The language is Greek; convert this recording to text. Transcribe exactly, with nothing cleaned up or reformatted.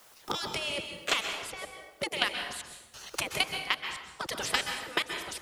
ότι κανείς δεν τη λαμβάνει. Και τρίτη ότι τους φέρνει μέσα στο